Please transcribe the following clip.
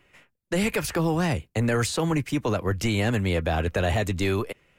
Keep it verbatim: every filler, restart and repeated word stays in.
the hiccups go away. And there were so many people that were DMing me about it that I had to do